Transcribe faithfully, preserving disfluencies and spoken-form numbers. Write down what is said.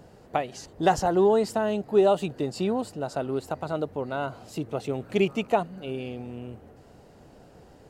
país. La salud hoy está en cuidados intensivos, la salud está pasando por una situación crítica. Eh,